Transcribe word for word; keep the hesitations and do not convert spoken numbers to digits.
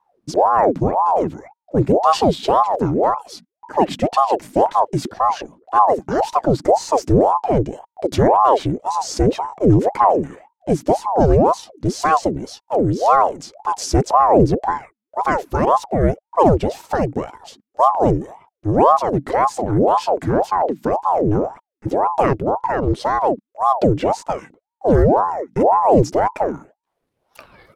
Smart point delivery. When conditions change without notice, quick strategic thinking is crucial. With obstacles consistently handled, determination is essential in overcoming them. It's this willingness, decisiveness, and resilience that sets Marines apart. With our fighting spirit, we don't just fight battles, we win them. Marines are the constant our mission calls for to fight the unknown. And through adaptable problem solving, we do just that. Learn more at Marines dot com.